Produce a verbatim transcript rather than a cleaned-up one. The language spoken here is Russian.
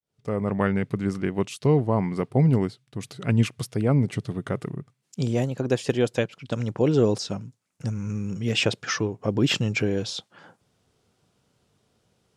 нормальные подвезли. Вот что вам запомнилось? Потому что они же постоянно что-то выкатывают. Я никогда всерьез TypeScript не пользовался. Я сейчас пишу обычный джей эс.